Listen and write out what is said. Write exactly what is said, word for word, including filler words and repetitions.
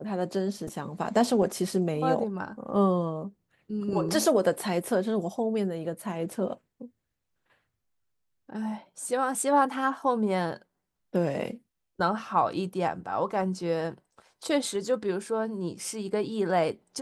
他的真实想法，但是我其实没有。我的妈，嗯，我这嗯，是我的猜测，这是我后面的一个猜测。哎，希望希望他后面对，能好一点吧。我感觉确实，就比如说你是一个异类，就